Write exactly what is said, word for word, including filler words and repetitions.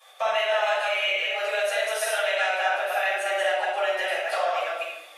Paventava che le motivazioni fossero legate alla preferenza della componente elettronica.